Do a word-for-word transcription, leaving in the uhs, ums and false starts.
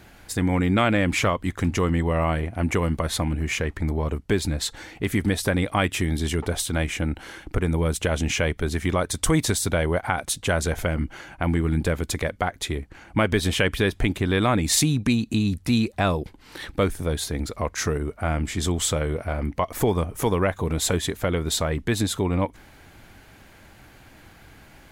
Thursday morning, nine a.m. sharp, you can join me where I am joined by someone who's shaping the world of business. If you've missed any, iTunes is your destination. Put in the words Jazz and Shapers. If you'd like to tweet us today, we're at Jazz F M, and we will endeavour to get back to you. My business shaper today is Pinky Leilani, C B E D L. Both of those things are true. Um, she's also, um, but for the for the record, an Associate Fellow of the Saïd Business School in Oxford.